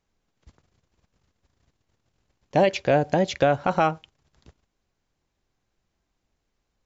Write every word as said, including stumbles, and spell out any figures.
Тачка, тачка, ха-ха.